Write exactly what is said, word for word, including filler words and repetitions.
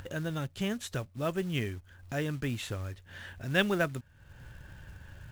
and then I Can't Stop Loving You, A and B side, and then we'll have the